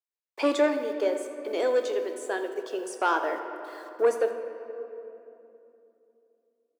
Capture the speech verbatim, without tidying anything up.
Pedro Henriquez, an illegitimate son of the king's father, was the